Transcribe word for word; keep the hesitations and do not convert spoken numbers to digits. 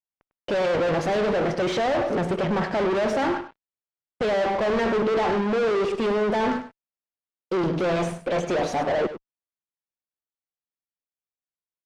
que Buenos Aires, donde estoy yo, así que es más calurosa, pero con una cultura muy distinta y que es preciosa por ahí.